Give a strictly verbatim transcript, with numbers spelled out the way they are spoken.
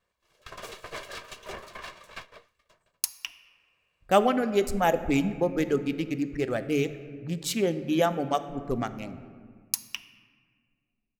Kawuono liet mar piny bobedo gi digri piero adek gi chieng' gi yamo makutho mang'eny.